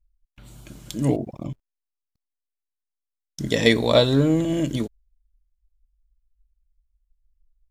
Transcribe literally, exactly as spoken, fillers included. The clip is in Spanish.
Uh, bueno. Ya igual, igual